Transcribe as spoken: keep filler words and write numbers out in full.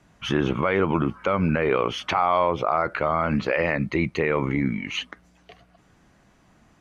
is available to thumbnails, tiles, icons, and detail views.